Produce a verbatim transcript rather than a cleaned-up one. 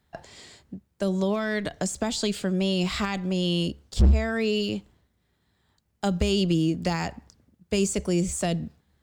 the Lord, especially for me, had me carry a baby that basically said,